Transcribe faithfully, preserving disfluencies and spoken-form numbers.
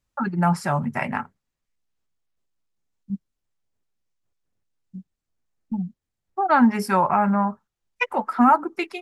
食べて直しちゃおうみたいな。うん、そうなんですよ。あの、結構科学的